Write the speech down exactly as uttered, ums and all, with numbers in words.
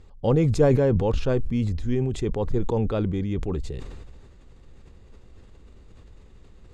অনেক জায়গায় বর্ষায় পিচ ধুয়ে মুছে পথের কঙ্কাল বেরিয়ে পড়েছে।